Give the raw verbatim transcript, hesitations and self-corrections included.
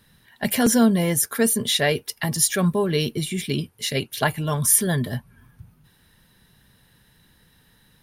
A calzone is crescent-shaped and a stromboli is usually shaped like a long cylinder.